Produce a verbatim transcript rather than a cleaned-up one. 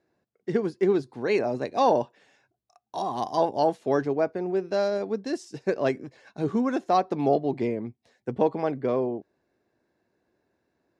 it was it was great. I was like, oh, I'll I'll forge a weapon with uh with this. Like, who would have thought the mobile game, the Pokemon Go